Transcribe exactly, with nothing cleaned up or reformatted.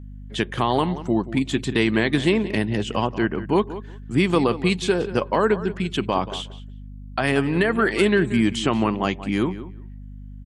a column for Pizza Today magazine and has authored a book, Viva la Pizza, The Art of the Pizza Box. I have never interviewed someone like you.